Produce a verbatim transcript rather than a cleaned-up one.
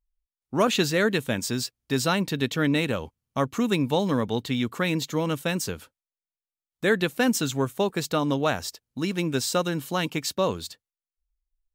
Russia's air defenses, designed to deter NATO, are proving vulnerable to Ukraine's drone offensive. Their defenses were focused on the west, leaving the southern flank exposed.